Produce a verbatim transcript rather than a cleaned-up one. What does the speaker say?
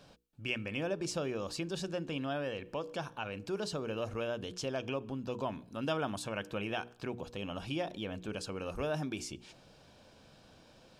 Bienvenido al episodio doscientos setenta y nueve del podcast Aventuras sobre dos ruedas de chelaglob punto com, donde hablamos sobre actualidad, trucos, tecnología y aventuras sobre dos ruedas en bici.